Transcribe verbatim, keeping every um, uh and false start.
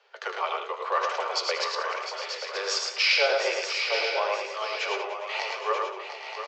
A co-pilot got crushed by the space race. There's churning, like Nigel Henry.